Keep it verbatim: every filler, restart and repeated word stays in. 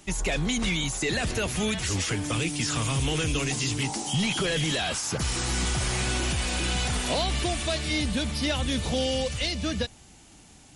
Jusqu'à minuit, c'est l'after-foot. Je vous fais le pari qui sera rarement même dans les dix-huit. Nicolas Villas. En compagnie de Pierre Ducrot et de